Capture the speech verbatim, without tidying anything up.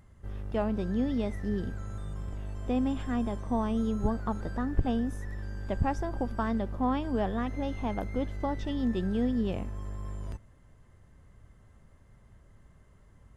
during the New Year's Eve. They may hide a coin in one of the dumplings. The person who finds the coin will likely have a good fortune in the new year.